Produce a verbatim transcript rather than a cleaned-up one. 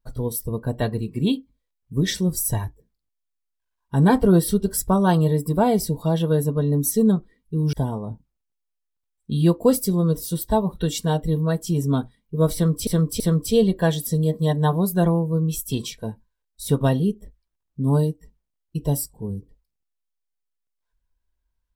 к толстого кота Гри-Гри, вышла в сад. Она трое суток спала, не раздеваясь, ухаживая за больным сыном, и устала. Ее кости ломят в суставах точно от ревматизма, и во всем, всем, всем теле, кажется, нет ни одного здорового местечка. Все болит, ноет и тоскует.